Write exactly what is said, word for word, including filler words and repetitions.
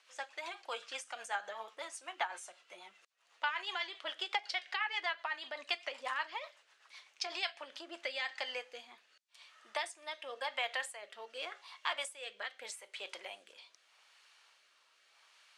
सकते हैं, कोई चीज़ कम ज़्यादा हो तो इसमें डाल सकते हैं। पानी वाली फुल्की का चटकारेदार पानी बनके तैयार है। चलिए अब फुल्की भी तैयार कर लेते हैं। दस मिनट हो गए, बैटर सेट हो गया। अब इसे एक बार फिर से फेंट लेंगे।